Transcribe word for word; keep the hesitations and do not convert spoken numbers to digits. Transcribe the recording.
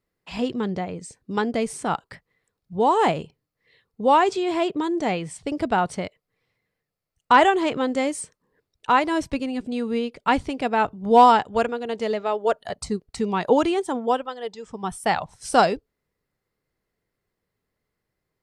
hate Mondays. Mondays suck. Why? Why do you hate Mondays? Think about it. I don't hate Mondays. I know it's beginning of new week. I think about what, what am I going to deliver what uh, to, to my audience and what am I going to do for myself? So